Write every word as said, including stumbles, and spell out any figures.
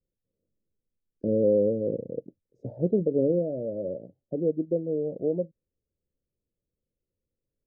آآ صحته البدنية حلوة جدًا و وما